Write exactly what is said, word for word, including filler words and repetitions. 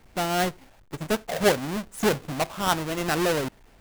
ตายเดี๋ยวฉันจะขนส่วนหิมพานต์ไว้ในนั้นเลย